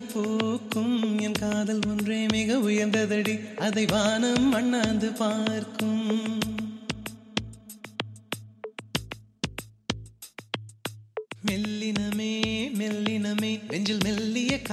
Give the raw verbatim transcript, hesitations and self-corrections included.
பூக்கும் என் காதல் ஒன்றே மிக உயர்ந்ததடி, அதை வானம் அண்ணாந்து பார்க்கும். மெல்லினமே மெல்லினமே நெஞ்சில் மெல்லிய